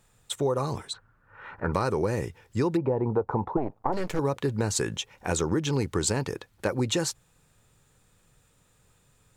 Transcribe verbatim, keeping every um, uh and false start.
It's four dollars. And by the way, you'll be getting the complete, uninterrupted message as originally presented that we just